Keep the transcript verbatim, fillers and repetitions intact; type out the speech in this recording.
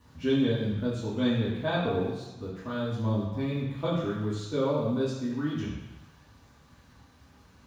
Virginia and Pennsylvania capitals, the transmontane country was still a misty region.